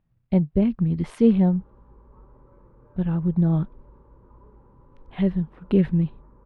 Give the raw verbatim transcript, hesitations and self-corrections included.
and begged me to see him, but I would not. Heaven forgive me.